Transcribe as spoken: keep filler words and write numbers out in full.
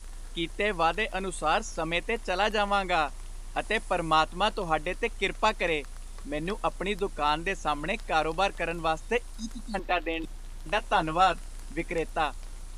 ਕੀਤੇ ਵਾਅਦੇ ਅਨੁਸਾਰ ਸਮੇਂ 'ਤੇ ਚਲਾ ਜਾਵਾਂਗਾ ਅਤੇ ਪਰਮਾਤਮਾ ਤੁਹਾਡੇ 'ਤੇ ਕਿਰਪਾ ਕਰੇ ਮੈਨੂੰ ਆਪਣੀ ਦੁਕਾਨ ਦੇ ਸਾਹਮਣੇ ਕਾਰੋਬਾਰ ਕਰਨ ਵਾਸਤੇ ਇੱਕ ਘੰਟਾ ਦੇਣ ਦਾ ਧੰਨਵਾਦ। ਵਿਕਰੇਤਾ